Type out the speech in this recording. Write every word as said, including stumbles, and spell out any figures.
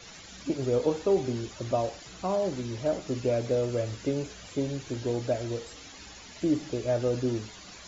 It will also be about how we held together when things seemed to go backwards, if they ever do.